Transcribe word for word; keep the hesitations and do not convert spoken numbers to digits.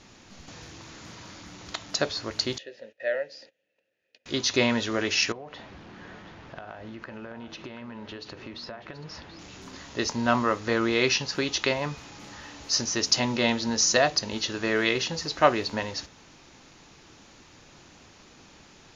Tips for teachers and parents. Each game is really short. Uh, you can learn each game in just a few seconds. There's a number of variations for each game. Since there's ten games in this set, and each of the variations is probably as many as